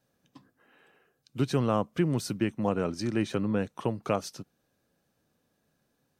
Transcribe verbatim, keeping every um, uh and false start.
Ducem la primul subiect mare al zilei și anume Chromecast.